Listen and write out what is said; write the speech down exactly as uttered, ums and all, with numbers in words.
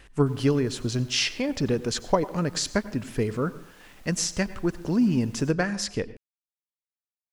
Virgilius was enchanted at this quite unexpected favor, and stepped with glee into the basket.